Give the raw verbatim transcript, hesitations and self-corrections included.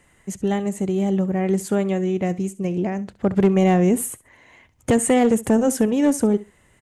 Mis planes sería lograr el sueño de ir a Disneyland por primera vez, ya sea el de Estados Unidos o el